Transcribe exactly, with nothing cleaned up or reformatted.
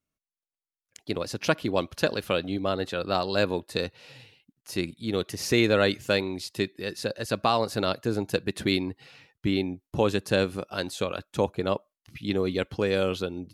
you know, it's a tricky one, particularly for a new manager at that level to, to you know, to say the right things. To it's a, it's a balancing act, isn't it, between being positive and sort of talking up, you know, your players and